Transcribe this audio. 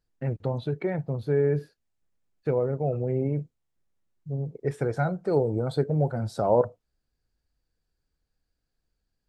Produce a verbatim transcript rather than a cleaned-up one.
Entonces, ¿qué? Entonces se vuelve como muy mm, estresante o yo no sé, como cansador.